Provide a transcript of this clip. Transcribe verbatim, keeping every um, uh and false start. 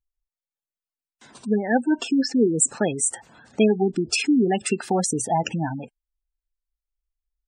Wherever Q three is placed, there will be two electric forces acting on it.